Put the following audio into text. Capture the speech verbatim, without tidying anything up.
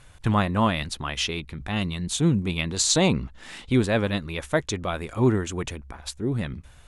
To my annoyance, my shade companion soon began to sing. He was evidently affected by the odors which had passed through him.